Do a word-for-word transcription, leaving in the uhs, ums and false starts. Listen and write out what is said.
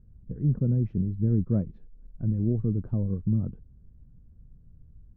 Their inclination is very great, and their water the colour of mud.